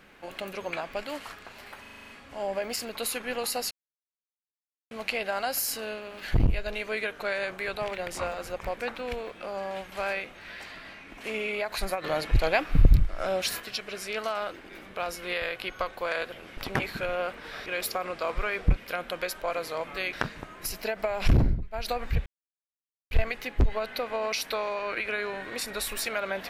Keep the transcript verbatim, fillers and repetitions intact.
u tom drugom napadu. Ovaj, mislim da to sve bilo sasvim ok danas. Jedan nivo igre koji je bio dovoljan za, za pobedu. Ovaj, i jako sam zadovoljna zbog toga. Što se tiče Brazila, Brazil je ekipa koja njih igraju stvarno dobro i trenutno bez poraza ovde. Se treba baš dobro pripremiti, pogotovo što igraju, mislim da su u svim elementima